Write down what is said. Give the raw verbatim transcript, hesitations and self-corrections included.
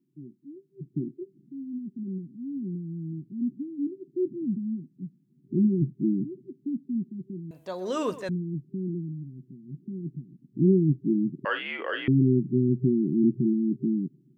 Duluth. Are you, are you?